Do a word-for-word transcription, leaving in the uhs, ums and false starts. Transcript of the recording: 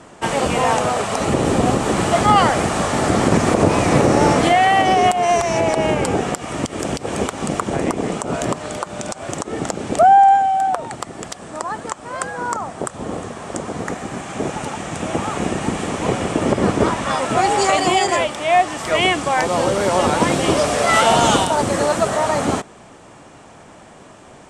Sandbar.